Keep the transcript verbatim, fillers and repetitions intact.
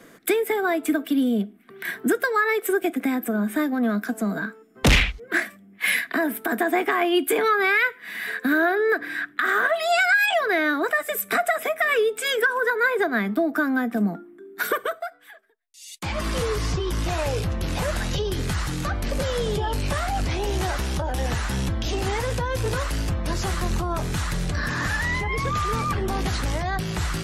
人生は一度きり。ずっと笑い続けてたやつが最後には勝つのだ。あ、スパチャ世界一もね。あんな、ありえないよね。私スパチャ世界一顔じゃないじゃない。どう考えても。